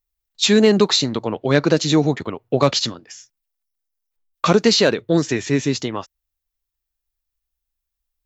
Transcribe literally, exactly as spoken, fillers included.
中年独身とこのお役立ち情報局の小垣千万です。カルテシアで音声生成しています。